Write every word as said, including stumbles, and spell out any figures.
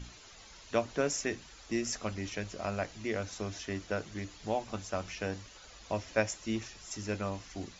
Doctors said these conditions are likely associated with more consumption of festive seasonal food.